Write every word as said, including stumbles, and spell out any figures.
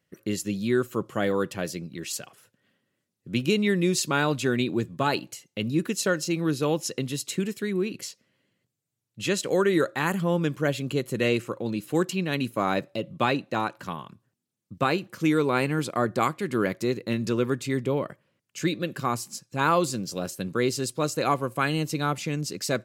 is the year for prioritizing yourself. Begin your new smile journey with Byte, and you could start seeing results in just two to three weeks. Just order your at-home impression kit today for only fourteen ninety-five at byte dot com. Byte clear liners are doctor-directed and delivered to your door. Treatment costs thousands less than braces, plus they offer financing options, accept